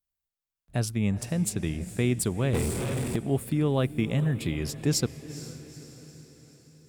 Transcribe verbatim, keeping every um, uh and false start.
As the intensity fades away, it will feel like the energy is dissipating.